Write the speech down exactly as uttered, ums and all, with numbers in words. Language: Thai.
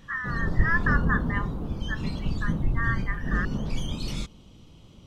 ถ้าตามหลักแล้วจะเป็นไปไม่ได้นะคะ